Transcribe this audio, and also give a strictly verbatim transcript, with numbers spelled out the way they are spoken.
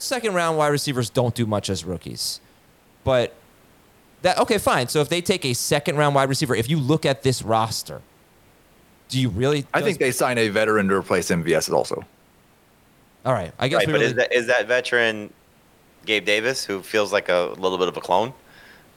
second round wide receivers don't do much as rookies. But that okay, fine. So if they take a second round wide receiver, if you look at this roster, do you really? I think they sign a veteran to replace M V S also. All right, I guess. Right, but really, is that is that veteran Gabe Davis, who feels like a little bit of a clone?